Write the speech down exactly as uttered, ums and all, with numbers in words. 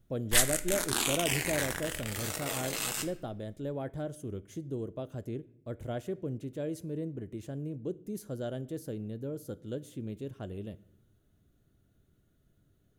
पंजाबांतल्या उत्तराधिकाराच्या संघर्शा आड आपल्या ताब्यांतले वाठार सुरक्षीत दवरपाखातीर अठराशे पंचेचाळीस मेरेन ब्रिटिशांनी बत्तीस हजारांचें सैन्यदळ सतलज शिमेचेर हालयलें.